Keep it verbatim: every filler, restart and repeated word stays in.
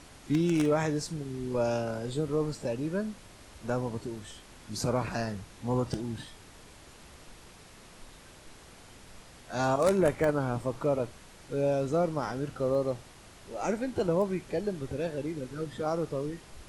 في واحد اسمه آه، جون راموس تقريبا. ده ما بطيقوش بصراحة، يعني ما بطيقوش. اقول لك انا هفكرك. آه، ظهر مع امير كرارة، وعارف انت اللي هو بيتكلم بطريقة غريبة ده وشعره طويل.